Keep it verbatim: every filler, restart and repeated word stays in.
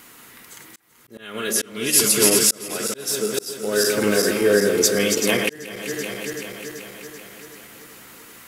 Now when it's muted, you want something like this with this wire coming over here into this main connector.